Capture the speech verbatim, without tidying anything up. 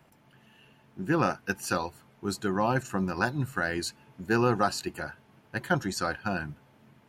"Villa" itself was derived from the Latin phrase "villa rustica", a countryside home.